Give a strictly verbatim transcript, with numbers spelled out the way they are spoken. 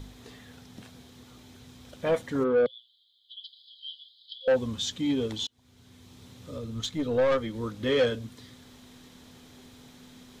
After uh, all the mosquitoes, uh, the mosquito larvae were dead,